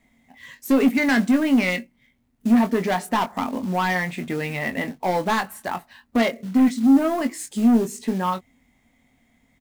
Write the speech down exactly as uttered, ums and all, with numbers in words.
So if you're not doing it, you have to address that problem. Why aren't you doing it? And all that stuff. But there's no excuse to not